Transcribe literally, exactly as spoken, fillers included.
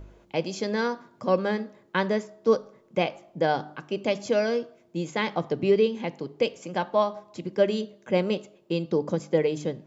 Additional comment understood that the architectural design of the building had to take Singapore typically climate into consideration.